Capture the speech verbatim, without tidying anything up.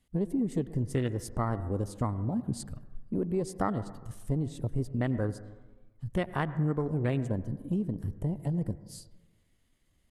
But if you should consider the spider with a strong microscope, you would be astonished at the finish of his members, at their admirable arrangement, and even at their elegance.